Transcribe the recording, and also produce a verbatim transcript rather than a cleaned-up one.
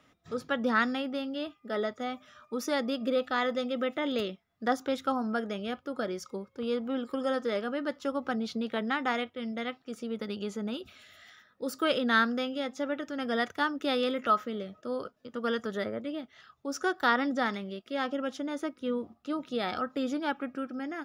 उस पर ध्यान नहीं देंगे, गलत है। उसे अधिक गृह कार्य देंगे, बेटा ले दस पेज का होमवर्क देंगे, अब तू कर इसको, तो ये भी बिल्कुल गलत हो जाएगा। भाई बच्चों को पनिश नहीं करना, डायरेक्ट इनडायरेक्ट किसी भी तरीके से नहीं। उसको इनाम देंगे, अच्छा बेटा तूने गलत काम किया, ये ले टॉफ़ी ले, तो ये तो गलत हो जाएगा, ठीक है। उसका कारण जानेंगे कि आखिर बच्चों ने ऐसा क्यों क्यों किया है। और टीचिंग एप्टीट्यूड में ना